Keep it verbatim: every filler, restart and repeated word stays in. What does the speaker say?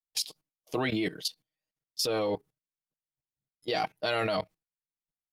three years. So, yeah, I don't know.